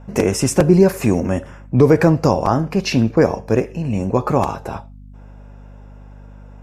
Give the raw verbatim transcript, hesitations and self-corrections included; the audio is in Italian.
Si stabilì a Fiume, dove cantò anche cinque opere in lingua croata.